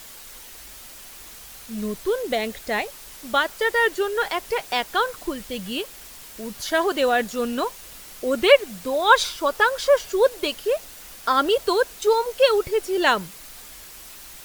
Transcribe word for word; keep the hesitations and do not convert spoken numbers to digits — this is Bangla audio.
নতুন ব্যাংকটায় বাচ্চাটার জন্য একটা অ্যাকাউন্ট খুলতে গিয়ে উৎসাহ দেওয়ার জন্য ওদের দশ শতাংশ সুদ দেখে আমি তো চমকে উঠেছিলাম।